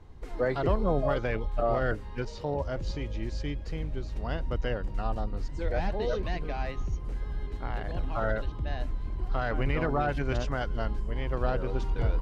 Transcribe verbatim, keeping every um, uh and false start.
Break I don't know where they uh, where this whole F C G C team just went, but they are not on this. They're at the Schmet, guys. Alright, alright. Alright, we need a ride to the Schmet then. We need a ride to the Schmet.